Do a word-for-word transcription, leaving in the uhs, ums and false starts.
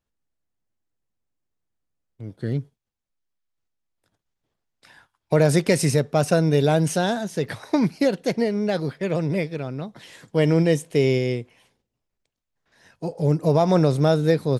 Ok. Ahora sí que si se pasan de lanza, se convierten en un agujero negro, ¿no? O en un este, o, o- o vámonos más lejos.